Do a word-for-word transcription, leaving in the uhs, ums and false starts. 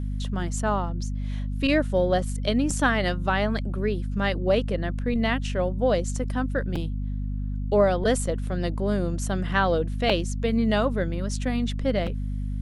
my sobs, fearful lest any sign of violent grief might waken a preternatural voice to comfort me, or elicit from the gloom some hallowed face bending over me with strange pity.